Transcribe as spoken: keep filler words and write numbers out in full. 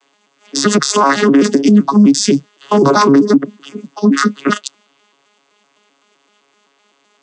Ze verslagen werden in de commissie, onderaan met de